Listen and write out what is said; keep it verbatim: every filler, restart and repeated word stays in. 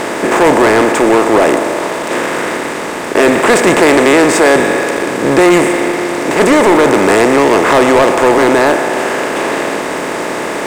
programmed to work right. And Christy came to me and said, Dave, have you ever read the manual on how you ought to program that?